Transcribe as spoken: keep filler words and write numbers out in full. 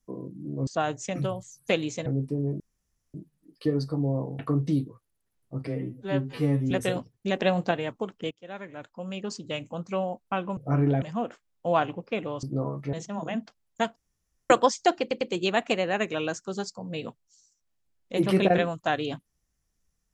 no está siendo feliz en el... Tiene, quiero es como contigo. Okay. Le, ¿Qué le, pre le preguntaría por qué quiere arreglar conmigo si ya encontró algo arreglar. mejor o algo que los no, en ese momento. O sea, propósito que te, que te lleva a querer arreglar las cosas conmigo. Es lo que tal, le preguntaría.